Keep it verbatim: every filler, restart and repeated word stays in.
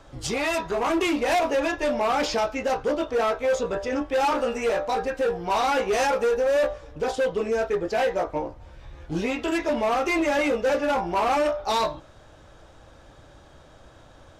जे गवांढी यहर देवे ते मां छाती दा दुध पिया के उस बच्चे नूं प्यार दिंदी है, पर जिथे मां यहर दे देवे दसो दुनिया ते बचाएगा कौन? लीडर एक मां दी न्याई हुंदा जिहड़ा मां आप